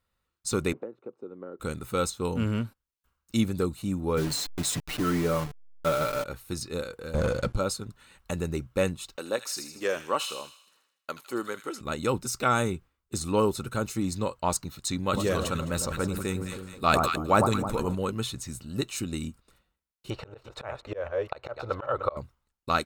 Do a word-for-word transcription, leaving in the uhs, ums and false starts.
So they bench Captain America in the first film, mm-hmm. even though he was a superior uh, phys- uh, a person, and then they benched Alexei yeah. in Russia and threw him in prison. Like, yo, this guy is loyal to the country. He's not asking for too much. Yeah. He's not trying to mess up anything. Like, like why don't you put him on more missions? He's literally, he can lift the task. Yeah, hey, like Captain America. Like,